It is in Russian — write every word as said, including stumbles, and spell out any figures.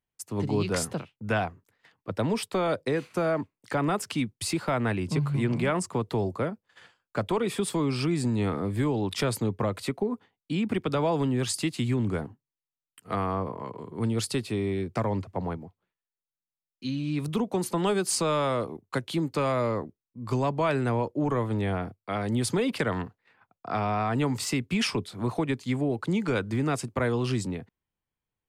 года. Трикстер? Да. Потому что это канадский психоаналитик угу. юнгианского толка, который всю свою жизнь вел частную практику и преподавал в университете Юнга. В университете Торонто, по-моему. И вдруг он становится каким-то глобального уровня ньюсмейкером, о нем все пишут, выходит его книга «двенадцать правил жизни».